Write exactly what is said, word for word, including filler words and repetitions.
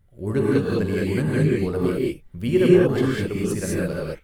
ஒழுக்க முதலிய குணங்களைப் போலவே வீர புருஷரிலும் சிறந்தவர்.